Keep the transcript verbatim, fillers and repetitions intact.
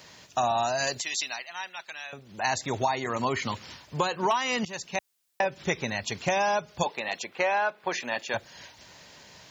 uh, Tuesday night. And I'm not going to ask you why you're emotional, but Ryan just kept picking at you, kept poking at you, kept pushing at you.